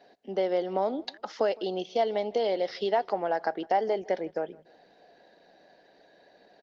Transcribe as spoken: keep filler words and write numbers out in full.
de Belmont fue inicialmente elegida como la capital del territorio.